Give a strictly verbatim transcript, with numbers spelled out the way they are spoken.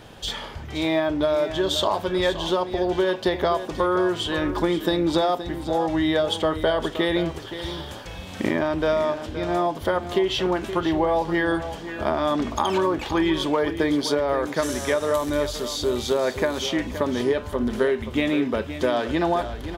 And uh, just soften the edges up a little bit, take off the burrs and clean things up before we uh, start fabricating. And uh, you know, the fabrication went pretty well here. Um, I'm really pleased the way things uh, are coming together on this. This is uh, kind of shooting from the hip from the very beginning, but uh, you know what?